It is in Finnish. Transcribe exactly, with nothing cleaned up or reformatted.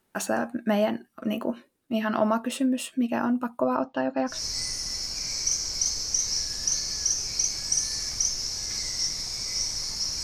meidän niin kuin, ihan oma kysymys, mikä on pakko vaan ottaa joka jakso.